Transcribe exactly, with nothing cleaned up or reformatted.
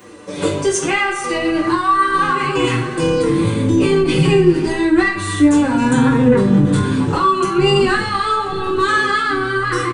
Just cast an eye in his direction.